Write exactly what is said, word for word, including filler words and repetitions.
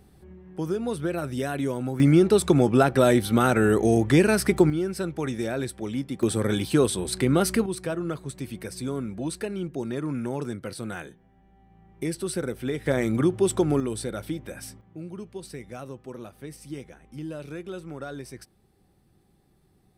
Podemos ver a diario a movimientos como Black Lives Matter o guerras que comienzan por ideales políticos o religiosos que más que buscar una justificación buscan imponer un orden personal. Esto se refleja en grupos como los serafitas, un grupo cegado por la fe ciega y las reglas morales externas.